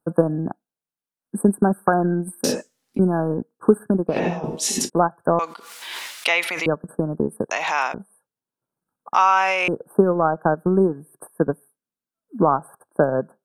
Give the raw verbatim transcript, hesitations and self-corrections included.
But then, since my friends, you know, pushed me to get um, since Black Dog gave me the opportunities that they have, I feel like I've lived for the last third